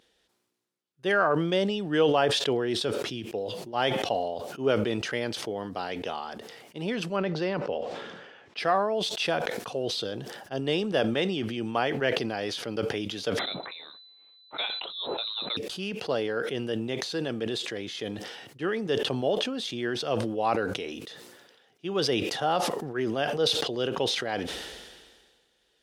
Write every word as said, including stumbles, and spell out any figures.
There are many real-life stories of people like Paul who have been transformed by God. And here's one example. Charles Chuck Colson, a name that many of you might recognize from the pages of a key player in the Nixon administration during the tumultuous years of Watergate. He was a tough, relentless political strategist.